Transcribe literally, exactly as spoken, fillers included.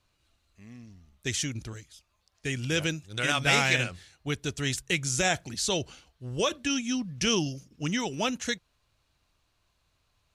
Mm. They shooting threes. They living yeah. and, and dying them. with the threes. Exactly. So what do you do when you're a one-trick